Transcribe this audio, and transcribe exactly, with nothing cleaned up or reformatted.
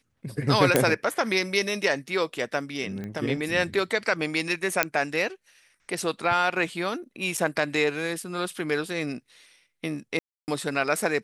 No, las arepas también vienen de Antioquia, también. ¿En También qué? vienen de Sí. Antioquia, también vienen de Santander, que es otra región, y Santander es uno de los primeros en, en, en promocionar las arepas